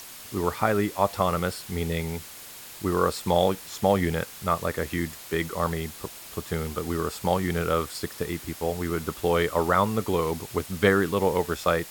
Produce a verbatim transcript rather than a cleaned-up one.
We were highly autonomous, meaning we were a small small unit, not like a huge, big army p- platoon, but we were a small unit of six to eight people. We would deploy around the globe with very little oversight